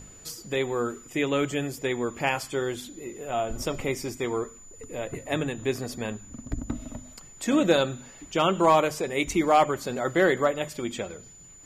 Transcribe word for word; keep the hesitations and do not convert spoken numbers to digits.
They were theologians, they were pastors, uh, in some cases they were uh, eminent businessmen. Two of them, John Broadus and A T Robertson, are buried right next to each other.